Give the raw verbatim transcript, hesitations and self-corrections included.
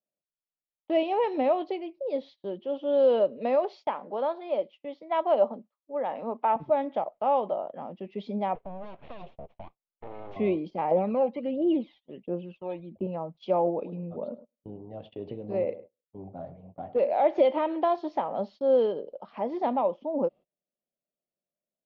对，因为没有这个意识，就是没有想过，当时也去新加坡也很突然，因为我爸忽然找到的，然后就去新加坡去一下，然后没有这个意识，就是说一定要教我英文。嗯，要学这个东西。对，明白明白。对，而且他们当时想的是，还是想把我送回